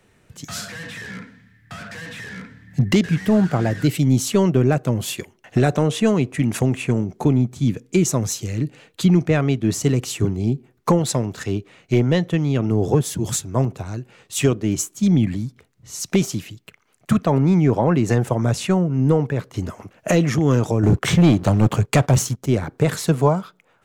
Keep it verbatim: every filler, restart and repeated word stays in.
Débutons par la définition de l'attention. L'attention est une fonction cognitive essentielle qui nous permet de sélectionner, concentrer et maintenir nos ressources mentales sur des stimuli spécifiques, tout en ignorant les informations non pertinentes. Elle joue un rôle clé dans notre capacité à percevoir,